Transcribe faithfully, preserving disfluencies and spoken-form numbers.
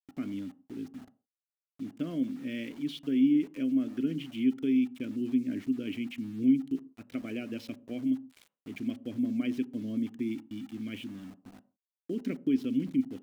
engarrafamento, por exemplo. Então, é, isso daí é uma grande dica e que a nuvem ajuda a gente muito a trabalhar dessa forma, é, de uma forma mais econômica e, e, e mais dinâmica. Outra coisa muito importante